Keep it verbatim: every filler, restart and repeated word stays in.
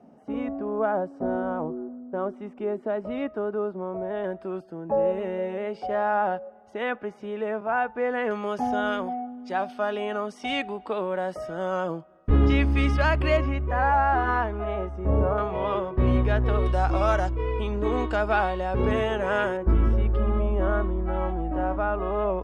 situação. Não se esqueça de todos os momentos, tu deixa sempre se levar pela emoção. Já falei, não sigo o coração. Difícil acreditar nesse teu amor. Briga toda hora e nunca vale a pena. Disse que me ama e não me dá valor.